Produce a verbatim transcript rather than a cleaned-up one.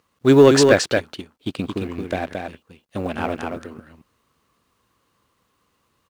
We will, we expect, will expect you, he concluded emphatically, and went out, out of the room.